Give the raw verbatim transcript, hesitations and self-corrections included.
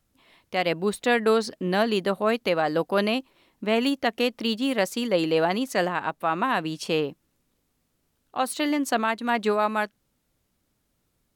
ત્યારે booster dose ન લીધો હોય તેવા લોકોને વહેલી તકે ત્રીજી રસી લઈ લેવાની સલાહ આપવામાં આવી છે. ઓસ્ટ્રેલિયન સમાજમાં જોવા મળ